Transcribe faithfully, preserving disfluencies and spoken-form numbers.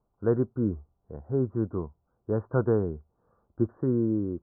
Let It Be, Hey Jude, Yesterday, 빅스리